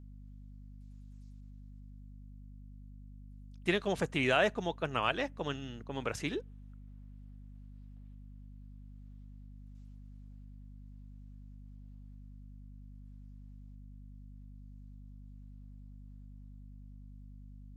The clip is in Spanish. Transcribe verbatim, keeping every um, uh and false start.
¿Tienen como festividades, como carnavales, como en, como en Brasil?